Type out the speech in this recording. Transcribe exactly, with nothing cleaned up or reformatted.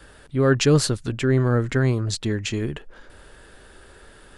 You are Joseph, the dreamer of dreams, dear Jude.